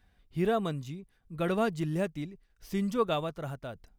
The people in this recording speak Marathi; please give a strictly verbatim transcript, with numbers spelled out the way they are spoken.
हीरामनजी गढ़वा जिल्ह्यातील सिंजो गावात राहतात.